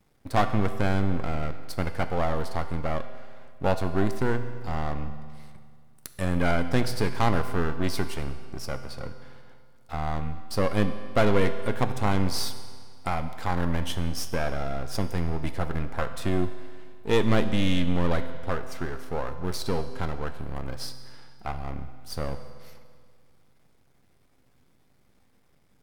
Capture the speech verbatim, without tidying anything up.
talking with them, uh, spent a couple hours talking about Walter Reuther, um, and uh, thanks to Connor for researching this episode. Um, so, and by the way, a couple times um, Connor mentions that uh, something will be covered in part two. It might be more like part three or four. We're still kind of working on this. Um, so,